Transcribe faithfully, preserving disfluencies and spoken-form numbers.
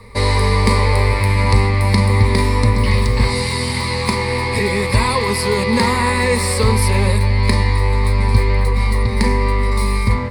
Hey, that was a nice sunset.